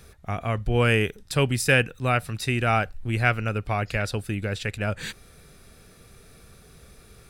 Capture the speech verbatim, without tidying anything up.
Uh, our boy Toby said, live from T-Dot, we have another podcast. Hopefully you guys check it out.